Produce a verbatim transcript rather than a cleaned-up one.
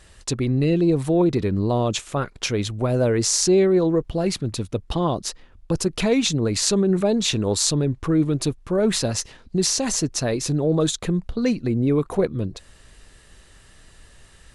to be nearly avoided in large factories where there is serial replacement of the parts, but occasionally some invention or some improvement of process necessitates an almost completely new equipment.